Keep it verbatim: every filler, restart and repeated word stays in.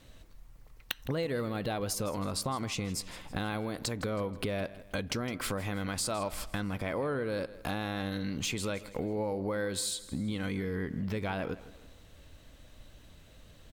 Later, when my dad was still at one of the slot machines, and I went to go get a drink for him and myself, and like I ordered it, and she's like, "Well, where's you know your the guy that was."